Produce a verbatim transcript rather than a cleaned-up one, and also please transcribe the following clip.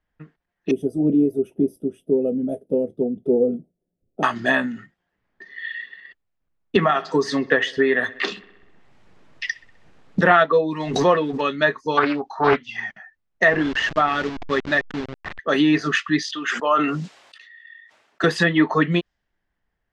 és az Úr Jézus Krisztustól, ami megtartónktól. Amen. Imádkozzunk, testvérek! Drága Úrunk, valóban megvalljuk, hogy erős várunk vagy nekünk a Jézus Krisztusban. Köszönjük, hogy mi